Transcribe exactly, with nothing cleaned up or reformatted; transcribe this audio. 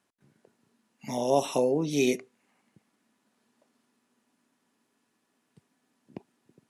我好熱